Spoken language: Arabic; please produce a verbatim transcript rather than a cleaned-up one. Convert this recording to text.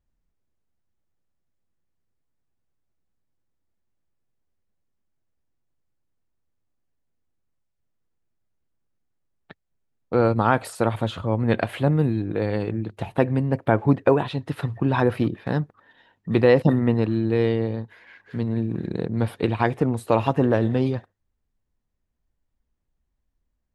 آه، معاك الصراحة فشخ. هو من الأفلام ال- اللي بتحتاج منك مجهود قوي عشان تفهم كل حاجة فيه، فاهم؟ بداية من ال من المف... الحاجات، المصطلحات العلمية.